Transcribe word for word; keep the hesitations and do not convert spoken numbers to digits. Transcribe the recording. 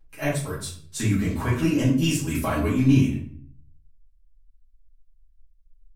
experts so you can quickly and easily find what you need.